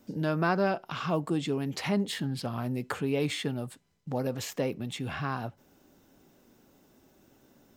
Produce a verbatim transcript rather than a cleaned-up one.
No matter how good your intentions are in the creation of whatever statement you have,